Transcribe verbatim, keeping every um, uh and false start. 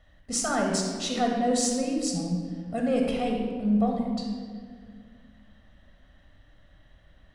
Besides, she had no sleeves on, only a cape and bonnet.